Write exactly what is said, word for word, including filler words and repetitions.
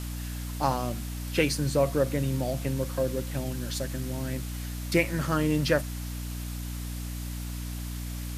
Um, Jason Zucker, Evgeny Malkin, Rickard Rakell in your second line. Danton Heinen, Jeff